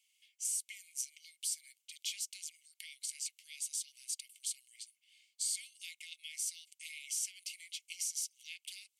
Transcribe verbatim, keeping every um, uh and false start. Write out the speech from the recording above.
spins and loops, and it, it just doesn't work out because it has to process all that stuff for some reason. So I got myself a seventeen inch Asus laptop,